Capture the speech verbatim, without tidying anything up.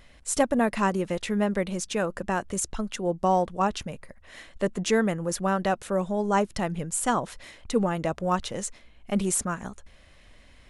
Stepan Arkadyevitch remembered his joke about this punctual bald watchmaker, that the German was wound up for a whole lifetime himself to wind up watches, and he smiled.